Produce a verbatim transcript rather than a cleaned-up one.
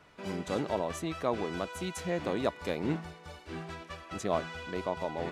唔准俄羅斯救援物資車隊入境。此外，美國國務